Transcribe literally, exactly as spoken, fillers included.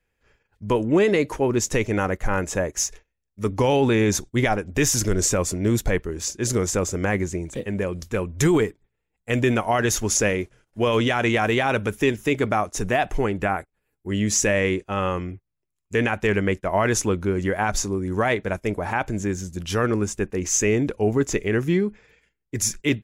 But when a quote is taken out of context, the goal is we got it. This is going to sell some newspapers. This is going to sell some magazines, and they'll they'll do it. And then the artist will say, well, yada, yada, yada. But then think about to that point, Doc, where you say um, they're not there to make the artist look good. You're absolutely right. But I think what happens is, is the journalist that they send over to interview, it's it